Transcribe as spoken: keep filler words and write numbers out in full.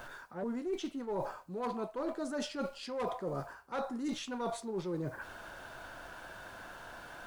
А увеличить его можно только за счет четкого, отличного обслуживания.